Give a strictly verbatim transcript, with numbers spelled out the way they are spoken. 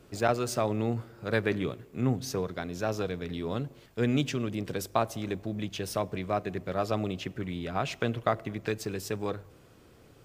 organizează sau nu revelion. Nu se organizează revelion în niciunul dintre spațiile publice sau private de pe raza municipiului Iași, pentru că activitățile se vor